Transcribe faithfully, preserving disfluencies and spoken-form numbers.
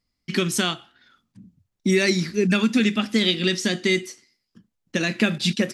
comme ça. Et là, il- Naruto, il est par terre, il relève sa tête. T'as la cape du quatre